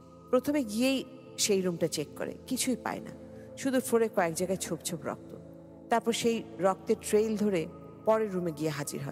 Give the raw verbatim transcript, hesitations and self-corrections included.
প্রথমে গিয়েই সেই রুমটা চেক করে, কিছুই পায় না, শুধু ফ্লোরে কয়েক জায়গায় ছোপ ছোপ রক্ত। তারপর সেই রক্তের ট্রেইল ধরে পরের রুমে গিয়ে হাজির হয়।